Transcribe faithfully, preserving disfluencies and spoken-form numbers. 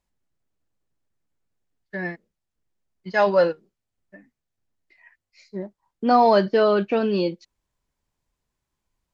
对，比较稳。对，是。那我就祝你